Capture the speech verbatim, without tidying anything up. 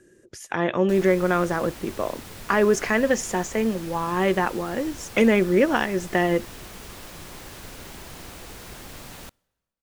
I only drank when I was out with people. I was kind of assessing why that was, and I realized that